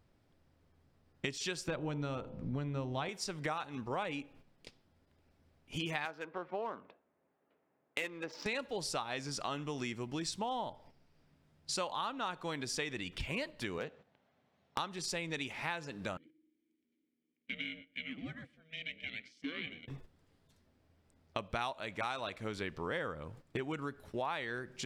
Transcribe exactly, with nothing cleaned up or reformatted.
It's just that when the when the lights have gotten bright, he hasn't performed. And the sample size is unbelievably small. So I'm not going to say that he can't do it. I'm just saying that he hasn't done it. And in, and in order for me to get excited about a guy like Jose Barrero, it would require